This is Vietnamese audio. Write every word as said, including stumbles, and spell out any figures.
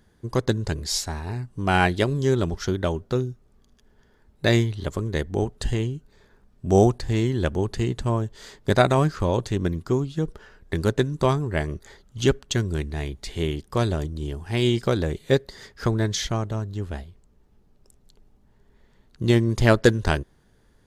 có tinh thần xả mà giống như là một sự đầu tư. Đây là vấn đề bố thí. Bố thí là bố thí thôi. Người ta đói khổ thì mình cứu giúp. Đừng có tính toán rằng giúp cho người này thì có lợi nhiều hay có lợi ít. Không nên so đo như vậy. Nhưng theo tinh thần